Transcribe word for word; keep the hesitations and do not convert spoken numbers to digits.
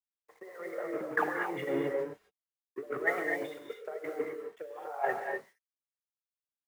theory of cohesion, Lagrange cited July